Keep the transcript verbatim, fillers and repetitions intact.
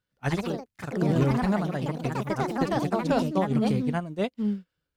아직도 가끔 이런 상담한다 이렇게 이렇게 얘기를 하는데